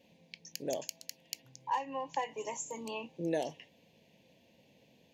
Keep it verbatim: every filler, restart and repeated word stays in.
No. I'm more fabulous than you. No.